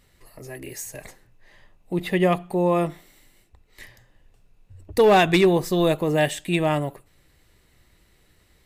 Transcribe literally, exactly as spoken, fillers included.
az egészet. Úgyhogy akkor további jó szórakozást kívánok